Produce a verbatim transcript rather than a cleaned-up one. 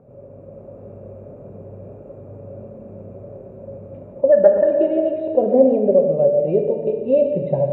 હવે દખલગીરીની સ્પર્ધાની અંદર આપણે વાત કરીએ તો કે એક જાત